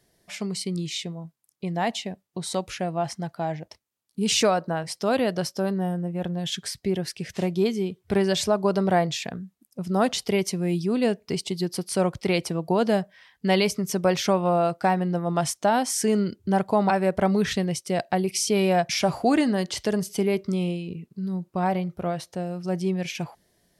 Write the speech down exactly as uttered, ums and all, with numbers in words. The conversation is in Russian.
вашемуся нищему, иначе усопшая вас накажет. Еще одна история, достойная, наверное, шекспировских трагедий, произошла годом раньше. В ночь третьего июля тысяча девятьсот сорок третьего года на лестнице Большого каменного моста сын наркома авиапромышленности Алексея Шахурина, четырнадцатилетний, ну, парень просто, Владимир Шахурин,